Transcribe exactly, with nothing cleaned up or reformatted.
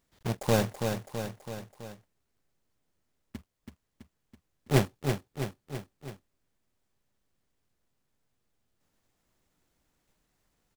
Donc ouais, ouais, ouais, ouais, ouais. Oh, oh, oh, oh, oh.